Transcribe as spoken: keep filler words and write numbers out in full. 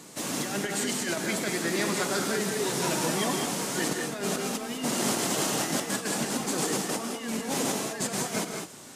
Ya no existe la pista que teníamos acá al frente, se la comió, se está levantando ahí.